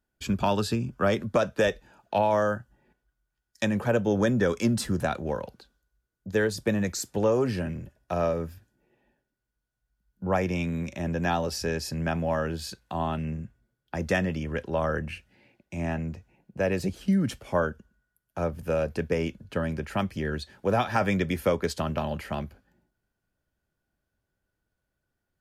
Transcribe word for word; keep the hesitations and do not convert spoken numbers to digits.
policy, right? But that are an incredible window into that world. There's been an explosion of writing and analysis and memoirs on identity writ large, and that is a huge part of the debate during the Trump years without having to be focused on Donald Trump